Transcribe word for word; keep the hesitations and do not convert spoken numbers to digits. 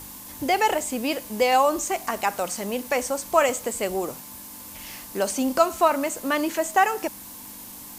debe recibir de once a catorce mil pesos por este seguro. Los inconformes manifestaron que